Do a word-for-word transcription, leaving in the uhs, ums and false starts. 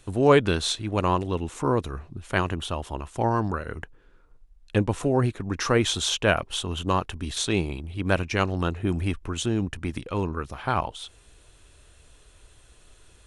To avoid this, he went on a little further and found himself on a farm road. And before he could retrace his steps so as not to be seen, he met a gentleman whom he presumed to be the owner of the house.